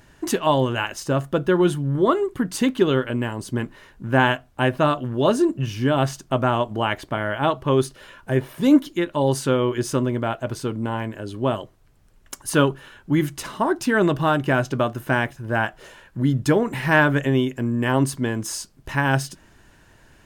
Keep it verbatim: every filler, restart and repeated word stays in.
to all of that stuff, but there was one particular announcement that I thought wasn't just about Black Spire Outpost. I think it also is something about episode nine as well. So we've talked here on the podcast about the fact that we don't have any announcements past